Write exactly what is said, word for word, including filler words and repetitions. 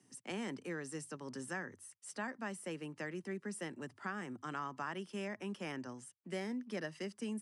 and irresistible desserts. Start by saving thirty-three percent with Prime on all body care and candles. Then get a fifteen